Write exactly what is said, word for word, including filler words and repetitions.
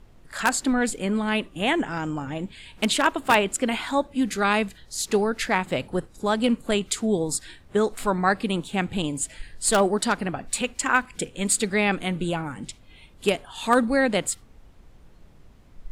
customers inline and online. And Shopify, it's going to help you drive store traffic with plug-and-play tools built for marketing campaigns. So we're talking about TikTok to Instagram and beyond. Get hardware that's